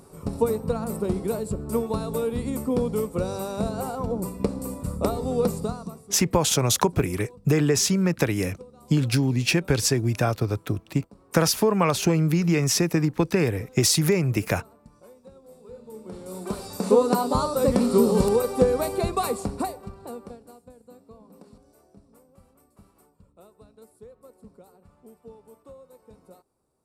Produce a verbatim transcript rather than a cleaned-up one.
Foi atrás da igreja, num bailarico de verão. A lua stava... Si possono scoprire delle simmetrie. Il giudice, perseguitato da tutti, trasforma la sua invidia in sete di potere e si vendica.